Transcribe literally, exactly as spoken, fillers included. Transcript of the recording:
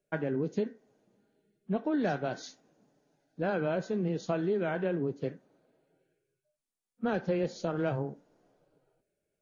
بعد الوتر؟ نقول لا بأس، لا بأس أنه يصلي بعد الوتر ما تيسر له.